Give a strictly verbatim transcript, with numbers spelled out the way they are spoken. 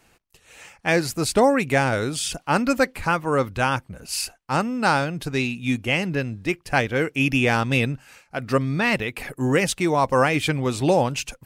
As the story goes, under the cover of darkness, unknown to the Ugandan dictator Idi Amin, a dramatic rescue operation was launched